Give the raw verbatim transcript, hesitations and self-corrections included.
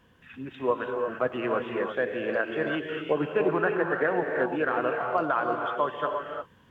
ومن أمته وسياسته إلى آخره، وبالتالي هناك تجاوب كبير على الأقل على المستوى الشخصي